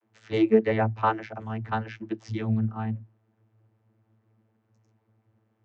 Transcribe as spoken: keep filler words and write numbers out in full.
Pflege der japanisch-amerikanischen Beziehungen ein.